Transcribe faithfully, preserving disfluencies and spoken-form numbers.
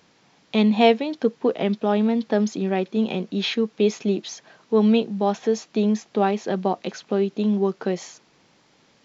and having to put employment terms in writing and issue payslips will make bosses thinks twice about exploiting workers